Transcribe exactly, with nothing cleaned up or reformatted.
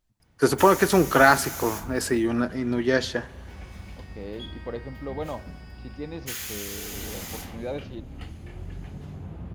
Se supone que es un clásico ese Inuyasha. Ok, y por ejemplo, bueno, si tienes este, oportunidad de seguir